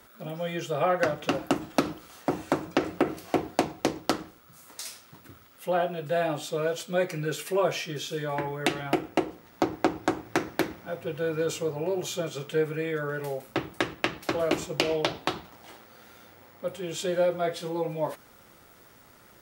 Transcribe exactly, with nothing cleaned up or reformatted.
And I'm going to use the hog out to flatten it down, so that's making this flush you see all the way around. I have to do this with a little sensitivity or it'll collapse the bowl. But you see that makes it a little more.